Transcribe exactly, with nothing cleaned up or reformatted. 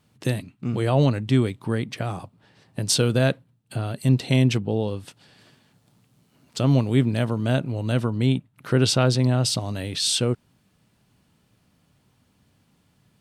thing. Mm. We all want to do a great job. And so that uh, intangible of someone we've never met and will never meet criticizing us on a social